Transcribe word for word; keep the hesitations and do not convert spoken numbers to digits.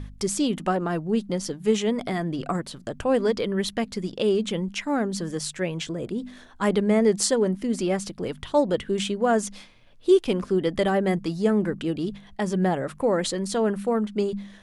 deceived by my weakness of vision and the arts of the toilet in respect to the age and charms of this strange lady, I demanded so enthusiastically of Talbot who she was. He concluded that I meant the younger beauty, as a matter of course, and so informed me,